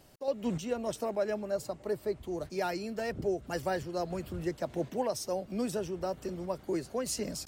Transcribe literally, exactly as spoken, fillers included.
Todo dia nós trabalhamos nessa prefeitura e ainda é pouco, mas vai ajudar muito no dia que a população nos ajudar tendo uma coisa, consciência.